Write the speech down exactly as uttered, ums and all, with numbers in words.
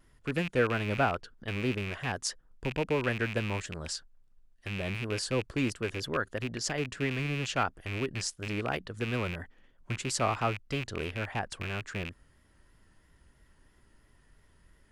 prevent their running about and leaving the hats, Popopo rendered them motionless. And then he was so pleased with his work that he decided to remain in the shop and witness the delight of the milliner when she saw how daintily her hats were now trimmed.